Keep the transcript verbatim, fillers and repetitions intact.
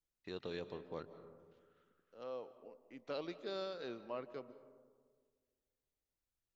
Sigo todavía por cuál. Ah, u- Itálica es marca,